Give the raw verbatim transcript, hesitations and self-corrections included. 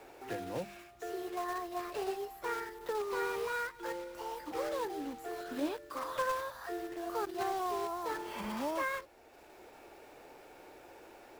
ってんの？